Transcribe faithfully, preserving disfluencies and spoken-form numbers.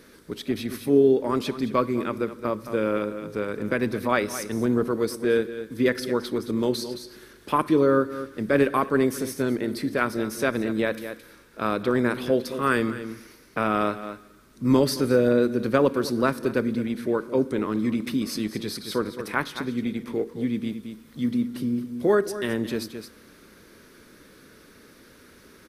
which gives you full on-chip debugging of the of the, the embedded device. And Wind River was the VxWorks was the most popular embedded operating system in two thousand seven, and yet uh, during that whole time, uh, most of the, the developers left the W D B port open on U D P, so you could just sort of attach to the U D P, port, U D B, U D P port and just